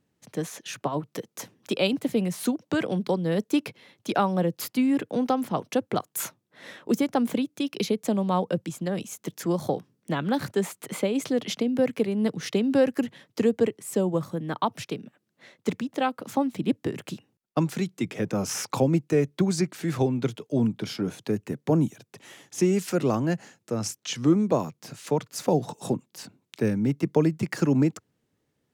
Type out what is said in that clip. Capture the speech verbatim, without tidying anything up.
Das spaltet. Die einen finden es super und auch nötig, die anderen zu teuer und am falschen Platz. Und seit am Freitag ist jetzt noch mal etwas Neues dazugekommen. Nämlich, dass die Seisler Stimmbürgerinnen und Stimmbürger darüber sollen abstimmen können. Der Beitrag von Philipp Bürgi. Am Freitag hat das Komitee eintausendfünfhundert Unterschriften deponiert. Sie verlangen, dass das Schwimmbad vor das Volk kommt. Der Mitte-Politiker und Mitglieder